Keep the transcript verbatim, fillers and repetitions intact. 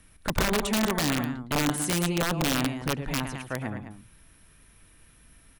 Cropole turned around, and on seeing the old man, cleared a passage for him.